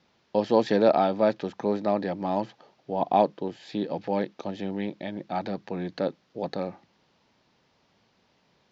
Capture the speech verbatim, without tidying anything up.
also sailors are advised to close down their mouths while out to sea avoid consuming any other polluted water